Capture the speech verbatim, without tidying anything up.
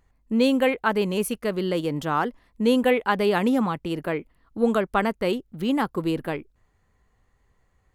நீங்கள் அதை நேசிக்கவில்லை என்றால், நீங்கள் அதை அணிய மாட்டீர்கள், உங்கள் பணத்தை வீணாக்குவீர்கள்.